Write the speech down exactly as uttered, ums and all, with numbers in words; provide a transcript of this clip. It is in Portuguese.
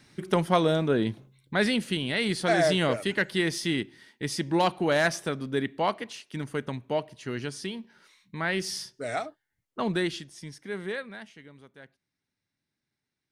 que estão falando aí. Mas enfim, é isso, Alezinho. É, ó, fica aqui esse, esse bloco extra do Daily Pocket, que não foi tão pocket hoje assim, mas é. Não deixe de se inscrever, né? Chegamos até aqui.